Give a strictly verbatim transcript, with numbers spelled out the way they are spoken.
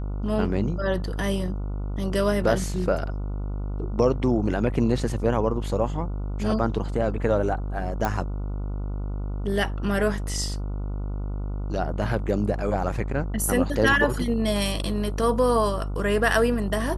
ممكن فاهماني؟ برضو، ايوه. الجو هيبقى بس ف لذيذ. برضو من الاماكن اللي نفسي اسافرها برضو بصراحه، مش عارف بقى مم. انت رحتيها قبل كده ولا لا، آه، دهب. لا، ما روحتش. لا دهب جامده قوي على فكره، بس انا ما انت رحتهاش تعرف برضو. ان ان طابة قريبة قوي من دهب.